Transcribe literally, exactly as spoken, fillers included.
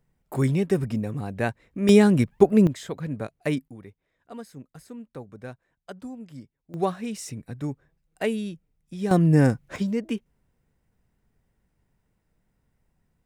ꯀꯣꯏꯅꯗꯕꯒꯤ ꯅꯃꯥꯗ ꯃꯤꯌꯥꯝꯒꯤ ꯄꯨꯛꯅꯤꯡ ꯁꯣꯛꯍꯟꯕ ꯑꯩ ꯎꯔꯦ ꯑꯃꯁꯨꯡ ꯑꯁꯨꯝ ꯇꯧꯕꯗ ꯑꯗꯣꯝꯒꯤ ꯋꯥꯍꯩꯁꯤꯡ ꯑꯗꯨ ꯑꯩ ꯌꯥꯝꯅ ꯍꯩꯅꯗꯦ꯫